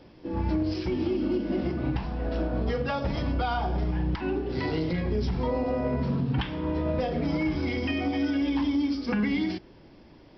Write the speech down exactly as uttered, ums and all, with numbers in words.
If there's anybody in this room that needs to be